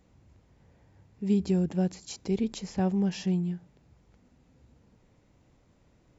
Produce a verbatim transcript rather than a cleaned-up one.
видео двадцать четыре часа в машине